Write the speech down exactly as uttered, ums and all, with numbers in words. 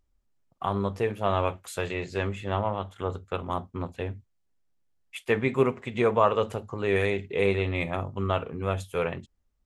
Anlatayım sana bak, kısaca izlemişsin ama hatırladıklarımı anlatayım. İşte bir grup gidiyor, barda takılıyor, e- eğleniyor. Bunlar üniversite öğrencisi.